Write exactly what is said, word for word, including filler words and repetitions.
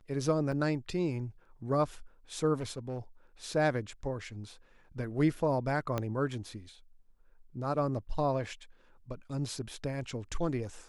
It is on the nineteen rough, serviceable, savage portions that we fall back on emergencies, not on the polished but unsubstantial twentieth